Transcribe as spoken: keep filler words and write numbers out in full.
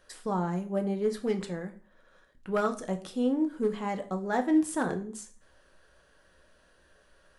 fly when it is winter, dwelt a king who had eleven sons